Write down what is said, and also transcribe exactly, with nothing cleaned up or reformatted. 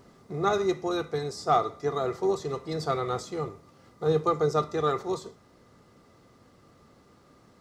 Nadie puede pensar Tierra del Fuego si no piensa la nación. Nadie puede pensar Tierra del Fuego si...